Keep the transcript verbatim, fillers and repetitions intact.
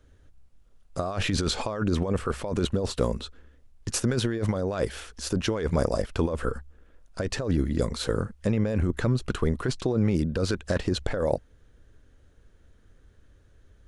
Ah, she's as hard as one of her father's millstones. It's the misery of my life, it's the joy of my life to love her. I tell you, young sir, any man who comes between Crystal and me does it at his peril.